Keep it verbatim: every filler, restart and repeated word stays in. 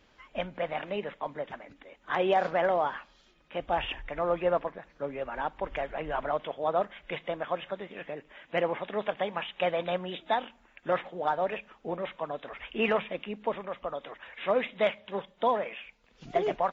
empedernidos completamente. Ahí Arbeloa, ¿qué pasa? ¿Que no lo lleva? Porque lo llevará porque habrá otro jugador que esté en mejores condiciones que él. Pero vosotros lo tratáis más que de enemistar los jugadores unos con otros y los equipos unos con otros. Sois destructores del deporte.